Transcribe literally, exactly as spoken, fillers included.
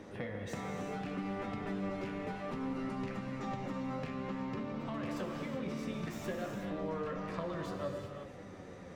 Paris. Alright, so here we see the setup for colors of